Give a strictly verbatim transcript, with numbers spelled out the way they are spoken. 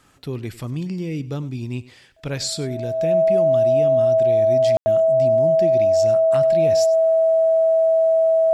le famiglie e i bambini presso il Tempio Maria Madre Regina di Montegrisa a Trieste.